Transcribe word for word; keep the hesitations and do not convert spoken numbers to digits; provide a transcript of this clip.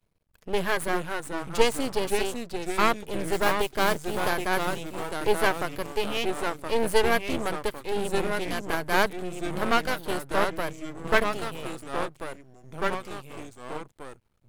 لہذا جیسے جیسے آپ انضباط کار کی تعداد میں اضافہ کرتے ہیں، انضباطی منطق کی ممکنہ تعداد دھماکہ خیز طور پر بڑھتی ہے۔